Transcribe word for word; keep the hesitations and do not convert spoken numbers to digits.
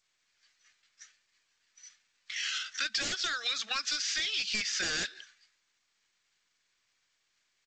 The desert was once a sea, he said.